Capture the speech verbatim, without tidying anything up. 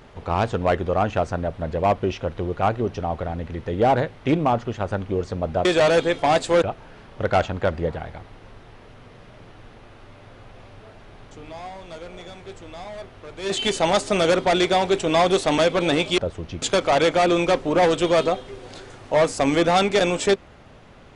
कहा सुनवाई के दौरान शासन ने अपना जवाब पेश करते हुए कहा कि वो चुनाव कराने के लिए तैयार है। तीन मार्च को शासन की ओर से मतदाता जा रहे थे, पांच वर्ष का प्रकाशन कर दिया जाएगा। चुनाव, नगर निगम के चुनाव और प्रदेश की समस्त नगर पालिकाओं के चुनाव जो समय पर नहीं किया, सूची का कार्यकाल उनका पूरा हो चुका था और संविधान के अनुच्छेद